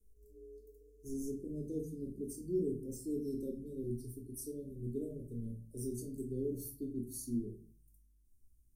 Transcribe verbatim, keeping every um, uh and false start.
За законодательной процедурой последует обмен ратификационными грамотами, а затем договор вступит в силу.